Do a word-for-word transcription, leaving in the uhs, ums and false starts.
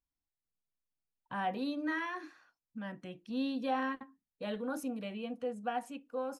harina, mantequilla y algunos ingredientes básicos